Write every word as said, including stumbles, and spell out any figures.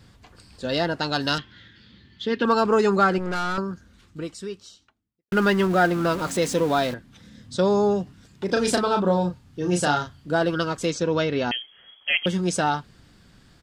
So ayan, natanggal na. So ito mga bro yung galing ng brake switch. Ito naman yung galing ng accessory wire. So itong isa mga bro, yung isa galing ng accessory wire yan. Tapos yung isa